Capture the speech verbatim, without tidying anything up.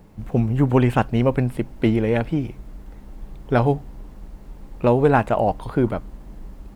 ผมอยู่บริษัทนี้มาเป็นสิบปีเลยอะพี่แล้วแล้วเวลาจะออกก็คือแบบ